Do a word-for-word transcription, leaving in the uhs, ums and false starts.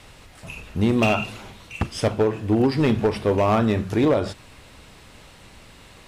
njima sa dužnim poštovanjem prilazi